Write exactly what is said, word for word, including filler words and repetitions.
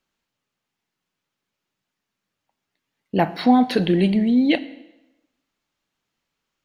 La pointe de l'aiguille